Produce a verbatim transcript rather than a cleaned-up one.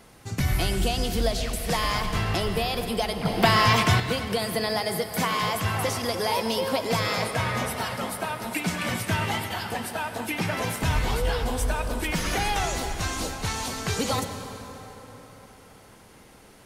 Ain't gang if you let shit slide. Ain't bad if you gotta ride. Big guns and a lot of zip ties. Said she look like me, quit lying. Don't stop, don't stop, the beat can't stop. Won't stop, the beat won't stop, won't stop, won't stop, the beat. We gon'